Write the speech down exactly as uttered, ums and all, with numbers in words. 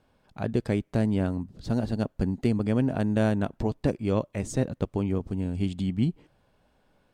ada kaitan yang sangat-sangat penting bagaimana anda nak protect your asset ataupun your punya H D B.